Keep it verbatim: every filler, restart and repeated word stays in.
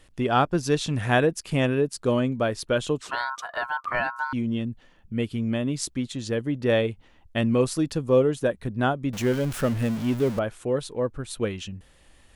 The opposition had its candidates going by special train to every part of the Union, making many speeches every day, and mostly to voters that could not be driven from him either by force or persuasion.